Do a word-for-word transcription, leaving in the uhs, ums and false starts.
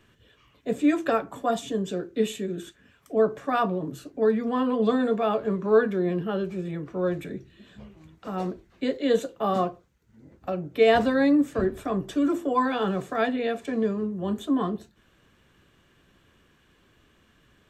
If you've got questions or issues or problems, or you want to learn about embroidery and how to do the embroidery, um, it is a, a gathering for from two to four on a Friday afternoon, once a month.